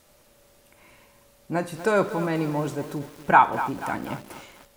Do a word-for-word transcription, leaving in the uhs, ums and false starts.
Znači, to je po meni možda tu pravo pitanje.